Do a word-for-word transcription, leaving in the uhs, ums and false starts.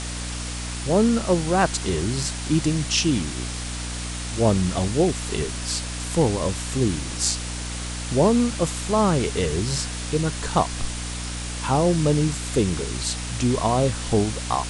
One a rat is, eating cheese. One a wolf is, full of fleas. One a fly is, in a cup. How many fingers do I hold up?